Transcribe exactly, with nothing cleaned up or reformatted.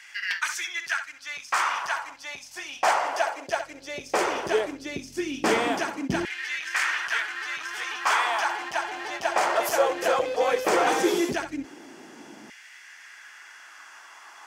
I seen you jockin' J C, jockin' J C, jockin' jockin' J C, jockin' J C, jockin' jockin' J C, jockin' jockin' J C. I'm so dope, boys. I see you jockin'.